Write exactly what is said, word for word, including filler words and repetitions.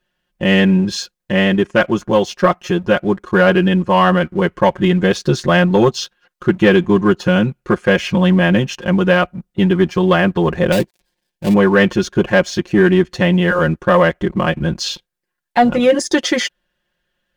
And and if that was well structured, that would create an environment where property investors, landlords, could get a good return, professionally managed and without individual landlord headache, and where renters could have security of tenure and proactive maintenance. And the institution